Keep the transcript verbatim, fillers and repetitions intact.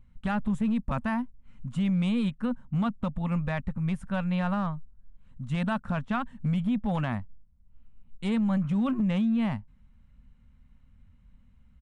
क्या तुसें गी पता ऐ जे में इक म्हत्तवपूर्ण बैठक मिस करने आह्‌ला आं जेह्दा खर्चा मिगी पौना ऐ? एह् मंजूर नेईं ऐ।